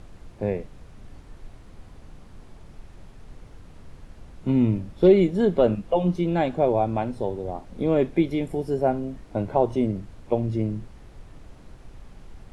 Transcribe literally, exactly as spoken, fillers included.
对，嗯，所以日本东京那一块我还蛮熟的啦，因为毕竟富士山很靠近东京。